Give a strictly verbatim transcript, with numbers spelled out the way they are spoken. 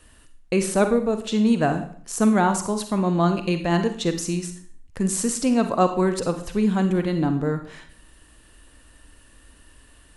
A suburb of Geneva, some rascals from among a band of gypsies, consisting of upwards of three hundred in number,